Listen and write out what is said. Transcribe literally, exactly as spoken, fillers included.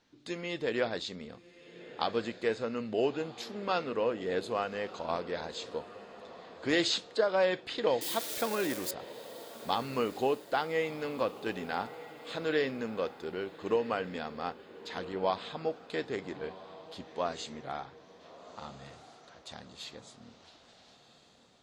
뜸이 되려 하시며 아버지께서는 모든 충만으로 예수 안에 거하게 하시고 그의 십자가의 피로 화평을 이루사 만물 곧 땅에 있는 것들이나 하늘에 있는 것들을 그로 말미암아 자기와 화목케 되기를 기뻐하심이라. 아멘. 같이 앉으시겠습니다.